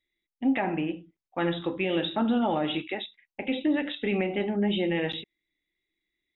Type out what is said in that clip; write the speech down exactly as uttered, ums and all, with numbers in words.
En canvi, quan es copien les fonts analògiques, aquestes experimenten una generació